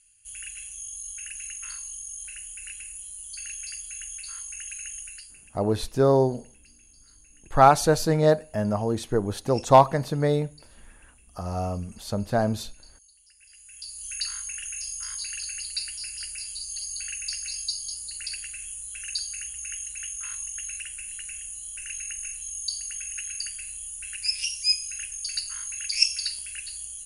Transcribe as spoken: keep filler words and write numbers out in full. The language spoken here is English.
I was still processing it, and the Holy Spirit was still talking to me. Um, sometimes